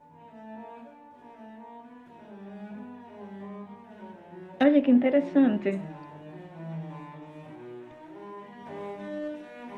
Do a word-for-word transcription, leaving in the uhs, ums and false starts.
Oye, qué interesante.